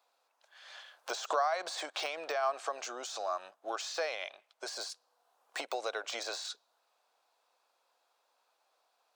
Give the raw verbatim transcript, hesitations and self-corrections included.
The scribes who came down from Jerusalem were saying, this is people that are Jesus'